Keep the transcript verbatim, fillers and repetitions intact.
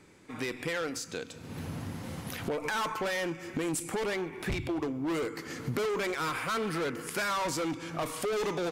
their parents did. Well, our plan means putting people to work, building a hundred thousand affordable